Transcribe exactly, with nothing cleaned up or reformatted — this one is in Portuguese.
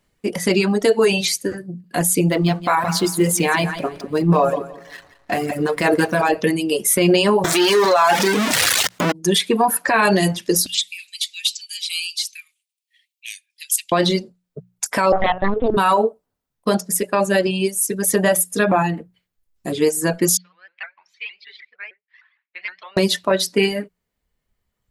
Seria muito egoísta, assim, da minha parte, dizer assim, ai, pronto, vou embora. É, não quero dar trabalho para ninguém, sem nem ouvir o lado dos que vão ficar, né? De pessoas que realmente gostam da gente. Então, você pode causar tanto mal quanto você causaria se você desse trabalho. Às vezes a pessoa está consciente de que vai, eventualmente pode ter